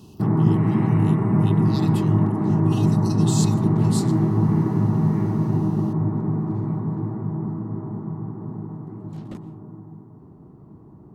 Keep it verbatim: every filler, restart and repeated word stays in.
and, and attitude, and either one of those secret pieces.